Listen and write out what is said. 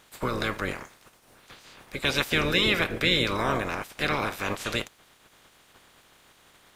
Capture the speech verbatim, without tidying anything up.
equilibrium. Because if you leave it be long enough, it'll eventually